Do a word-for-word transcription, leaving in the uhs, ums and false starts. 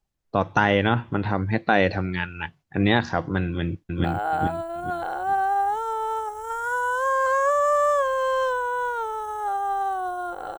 ต่อไตเนาะมันทำให้ไตทำงานหนักอันเนี้ยครับมันมันมัอ่นมัน